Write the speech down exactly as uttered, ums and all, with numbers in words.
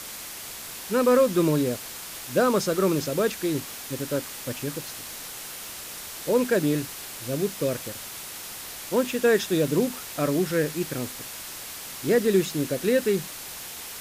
Наоборот, думал я, дама с огромной собачкой — это так по-чеховски. Он кобель, зовут Паркер. Он считает, что я друг, оружие и транспорт. Я делюсь с ним котлетой,